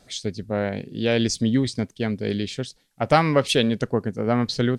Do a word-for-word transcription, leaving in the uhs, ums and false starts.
что, типа, я или смеюсь над кем-то, или еще что-то. А там вообще не такой контент, там абсолютно